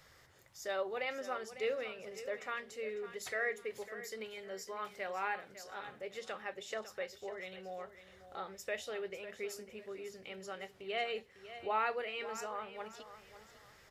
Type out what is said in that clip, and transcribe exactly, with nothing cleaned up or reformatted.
So what Amazon so, is what doing Amazon is, is they're trying to they're trying discourage to people from sending in those long tail items. Um, they just don't have the shelf space for it anymore, um, especially with the increase in people using Amazon F B A. Why would Amazon want to keep